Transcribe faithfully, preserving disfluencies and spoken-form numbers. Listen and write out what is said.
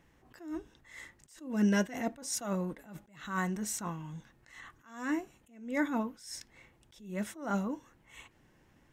Welcome to another episode of Behind the Song. I am your host, Kia Flo,